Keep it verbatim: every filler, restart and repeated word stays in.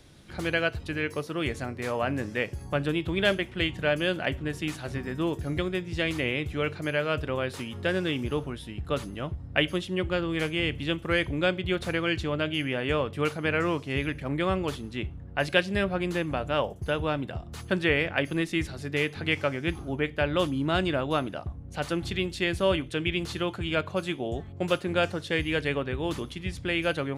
카메라가 탑재될 것으로 예상되어 왔는데 완전히 동일한 백플레이트라면 아이폰 에스이 사 세대도 변경된 디자인 내에 듀얼 카메라가 들어갈 수 있다는 의미로 볼 수 있거든요. 아이폰 십육과 동일하게 비전 프로의 공간 비디오 촬영을 지원하기 위하여 듀얼 카메라로 계획을 변경한 것인지 아직까지는 확인된 바가 없다고 합니다. 현재 아이폰 에스이 사 세대의 타겟 가격은 오백 달러 미만이라고 합니다. 사 점 칠 인치에서 육 점 일 인치로 크기가 커지고 홈 버튼과 터치 아이디가 제거되고 노치 디스플레이가 적용